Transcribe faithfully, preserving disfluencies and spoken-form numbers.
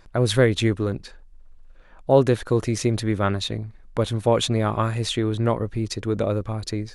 I was very jubilant. All difficulties seemed to be vanishing, but unfortunately our art history was not repeated with the other parties.